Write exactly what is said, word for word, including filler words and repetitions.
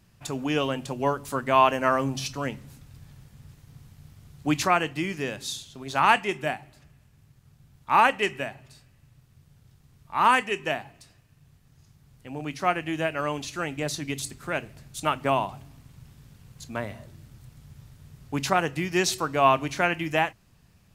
to will and to work for God in our own strength. We try to do this. So we say, I did that. I did that. I did that. And when we try to do that in our own strength, guess who gets the credit? It's not God. It's man. We try to do this for God. We try to do that